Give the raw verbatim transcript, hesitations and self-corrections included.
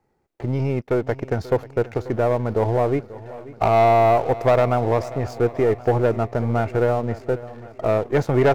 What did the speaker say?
Knihy, to je taký ten software, čo si dávame do hlavy a otvára nám vlastne svety aj pohľad na ten náš reálny svet. Ja som vyrastal